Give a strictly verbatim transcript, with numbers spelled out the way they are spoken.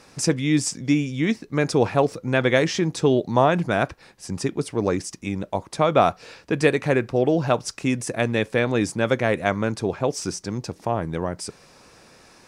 have used the youth mental health navigation tool MindMap since it was released in October. The dedicated portal helps kids and their families navigate our mental health system to find the right support.